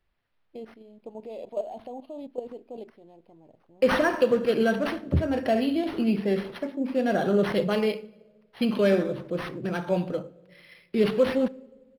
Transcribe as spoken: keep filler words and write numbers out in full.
Sí, sí, como que pues, hasta un hobby puede ser coleccionar cámaras, ¿no? Exacto, porque las vas a, vas a mercadillos y dices, ¿esta funcionará? No lo sé, vale cinco euros, pues me la compro. Y después